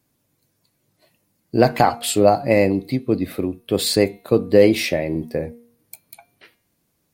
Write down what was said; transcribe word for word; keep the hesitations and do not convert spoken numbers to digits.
La capsula è un tipo di frutto secco deiscente.